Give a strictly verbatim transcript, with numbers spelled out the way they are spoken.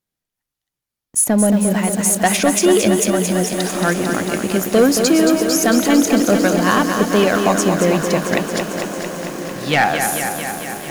someone who has a specialty and someone who has a target market, because those two sometimes can overlap, but they are also very different. Yes.